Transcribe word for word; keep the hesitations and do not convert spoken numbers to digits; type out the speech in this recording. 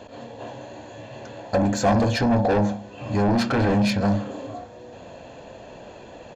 Александр Чумаков, девушка-женщина.